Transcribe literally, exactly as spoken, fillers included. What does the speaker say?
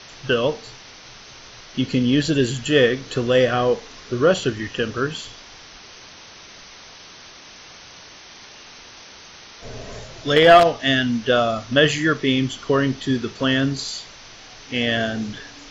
built, you can use it as a jig to lay out the rest of your timbers. Lay out and uh, measure your beams according to the plans and